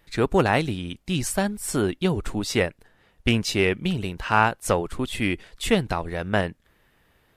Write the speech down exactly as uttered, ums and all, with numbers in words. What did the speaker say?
哲布莱里第三次又出现，并且命令他走出去劝导人们。